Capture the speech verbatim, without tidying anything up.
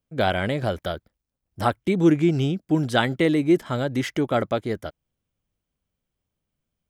गाराणें घालतात. धाकटीं भुरगीं न्ही पूण जाणटे लेगीत हांगा दिश्ट्यो काडपाक येतात.